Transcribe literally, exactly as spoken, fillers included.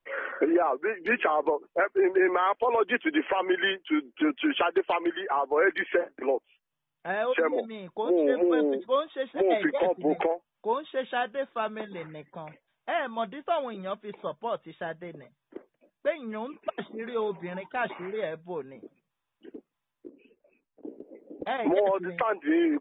Yeah, which I've, in, in my apology to the family, to to to Shade family, I've already said a lot. Eh, o ti mi kò ń ṣe kò ń ṣe ṣe ẹ̀yẹ́ kò ń ṣe Shade family nìkan. Ẹ mọ̀dí táwọn èèyàn fi support Shade ni. Pé èèyàn ń tàṣírí obìnrin káṣírí ẹ̀ bò ni. Mo understand